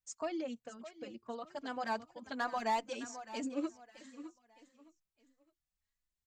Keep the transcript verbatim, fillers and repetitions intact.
escolher. Então, escolher, tipo, ele coloca escolher, namorado contra namorada e é isso mesmo.